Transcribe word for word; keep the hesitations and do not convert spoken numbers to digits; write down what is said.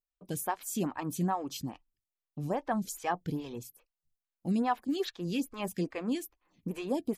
что-то совсем антинаучное. В этом вся прелесть. У меня в книжке есть несколько мест, где я писала